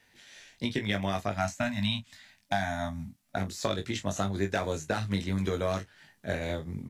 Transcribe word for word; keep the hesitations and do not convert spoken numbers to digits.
این که میگم موفق هستن یعنی سال پیش مثلا حدود دوازده میلیون دلار